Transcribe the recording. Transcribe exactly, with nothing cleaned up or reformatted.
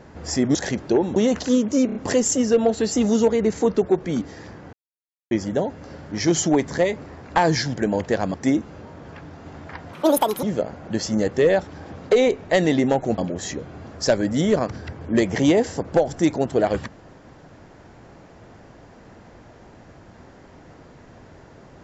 C'est le scriptum. Vous voyez qui dit précisément ceci, vous aurez des photocopies. Président, je souhaiterais ajout complémentaire à ma T de signataire et un élément contre la motion. Ça veut dire les griefs portés contre la République.